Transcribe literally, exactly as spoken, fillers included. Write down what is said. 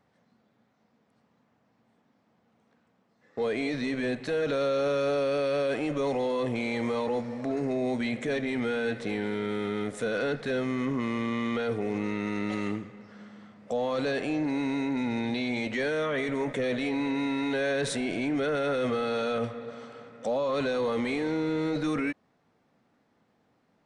وإذ ابتلى إبراهيم ربه بكلمات فأتمهن قال إني جاعلك للناس إماما قال ومن ذريتي